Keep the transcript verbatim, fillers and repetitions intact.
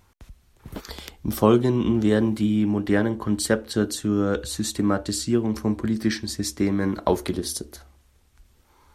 Im Folgenden werden die modernen Konzepte zur Systematisierung von politischen Systemen aufgelistet.